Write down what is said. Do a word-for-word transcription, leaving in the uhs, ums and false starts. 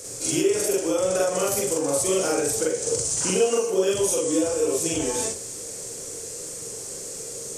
y ellas te podrán dar más información al respecto. Y no nos podemos olvidar de los niños.